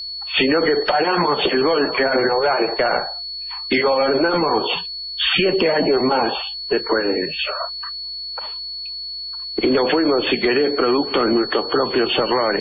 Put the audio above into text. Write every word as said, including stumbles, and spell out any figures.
sino que paramos el golpe a Grogarca y gobernamos siete años más después de eso. Y no fuimos, si querés, producto de nuestros propios errores.